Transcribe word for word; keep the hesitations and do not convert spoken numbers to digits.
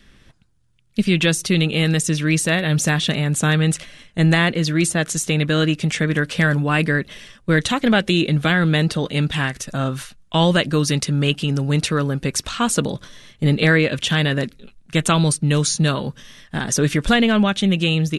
If you're just tuning in, this is Reset. I'm Sasha Ann Simons, and that is Reset sustainability contributor Karen Weigert. We're talking about the environmental impact of all that goes into making the Winter Olympics possible in an area of China that gets almost no snow. Uh, so if you're planning on watching the games, the